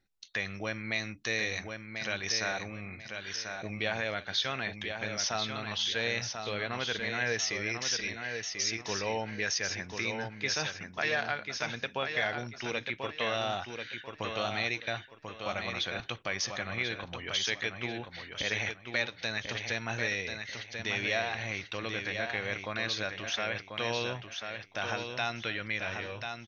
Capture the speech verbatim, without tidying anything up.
Tengo en mente, tengo en mente realizar, un, realizar un viaje de vacaciones. Estoy pensando, no sé, todavía no me termino de decidir si, si Colombia, si Argentina. Quizás vaya, también te puede que haga un tour aquí por toda, por toda América para conocer estos países que no he ido. Y como yo sé que tú eres experta en estos temas de, de viajes y todo lo que tenga que ver con eso, tú sabes todo, estás al tanto. Yo mira, yo